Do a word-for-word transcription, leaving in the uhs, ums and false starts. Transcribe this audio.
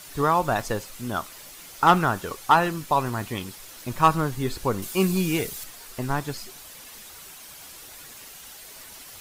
Through all that says, no, I'm not a joke. I'm following my dreams. And Cosmo is here supporting me. And he is. And I just...